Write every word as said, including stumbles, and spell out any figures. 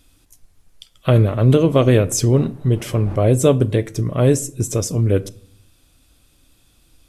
Eine andere Variation mit von Weißer bedecktem Eis ist das Omelett.